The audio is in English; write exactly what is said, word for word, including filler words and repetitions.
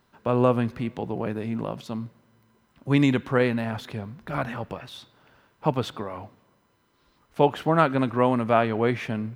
by loving people the way that He loves them. We need to pray and ask Him, God, help us. Help us grow. Folks, we're not going to grow in evaluation